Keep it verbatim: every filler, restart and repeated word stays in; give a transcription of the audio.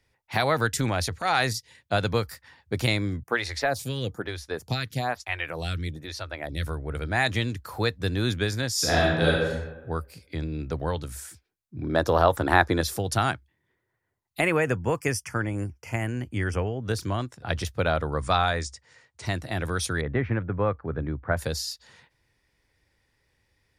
However, to my surprise, uh, the book became pretty successful. It produced this podcast, and it allowed me to do something I never would have imagined, quit the news business and uh, work in the world of mental health and happiness full time. Anyway, the book is turning ten years old this month. I just put out a revised tenth anniversary edition of the book with a new preface